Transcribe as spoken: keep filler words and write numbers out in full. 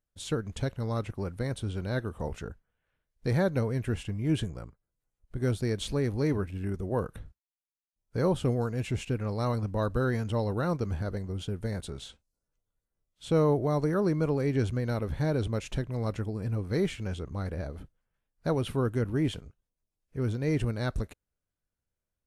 certain technological advances in agriculture, they had no interest in using them, because they had slave labor to do the work. They also weren't interested in allowing the barbarians all around them having those advances. So, while the early Middle Ages may not have had as much technological innovation as it might have, that was for a good reason. It was an age when applications